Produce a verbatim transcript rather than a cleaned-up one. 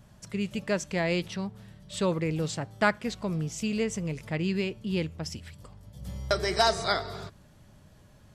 críticas que ha hecho sobre los ataques con misiles en el Caribe y el Pacífico. De Gaza